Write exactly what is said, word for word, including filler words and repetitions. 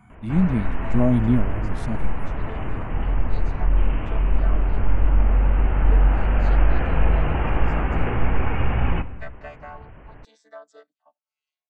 The Indians were drawing near every second.